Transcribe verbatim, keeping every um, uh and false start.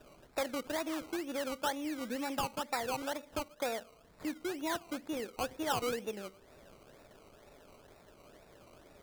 तर दुसऱ्या दिवशी विरोधकांनी विधिमंडळाच्या पायऱ्यांवर फक्त चुकी घ्या चुकी अशी आरोळी दिली.